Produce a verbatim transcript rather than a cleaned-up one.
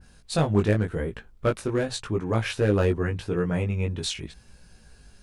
Some would emigrate, but the rest would rush their labor into the remaining industries.